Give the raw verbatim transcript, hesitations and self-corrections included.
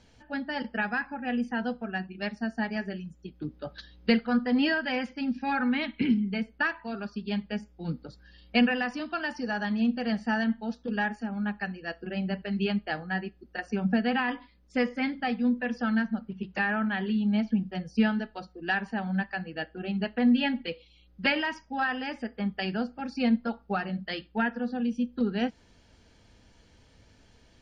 cuenta del trabajo realizado por las diversas áreas del instituto. Del contenido de este informe destaco los siguientes puntos. En relación con la ciudadanía interesada en postularse a una candidatura independiente a una diputación federal, sesenta y una personas notificaron al I N E su intención de postularse a una candidatura independiente, de las cuales setenta y dos por ciento, cuarenta y cuatro solicitudes